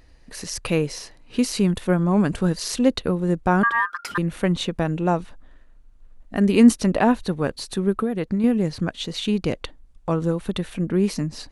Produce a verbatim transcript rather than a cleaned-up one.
His case, he seemed for a moment to have slid over the boundary between friendship and love, and the instant afterwards to regret it nearly as much as she did, although for different reasons.